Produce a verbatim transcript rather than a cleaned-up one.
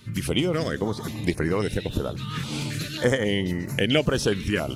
diferido, ¿no? ¿Cómo se? Diferido lo decía Cospedal. En, en no presencial.